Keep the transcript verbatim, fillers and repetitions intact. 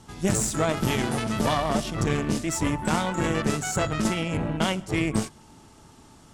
Yes, right here in Washington, D C, founded in seventeen ninety.